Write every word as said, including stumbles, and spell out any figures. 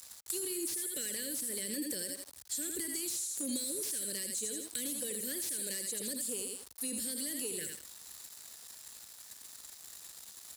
क्युरींचा पाडाव झाल्यानंतर हा प्रदेश कुमाऊ साम्राज्य आणि गढवाल साम्राज्यामध्ये विभागला गेला.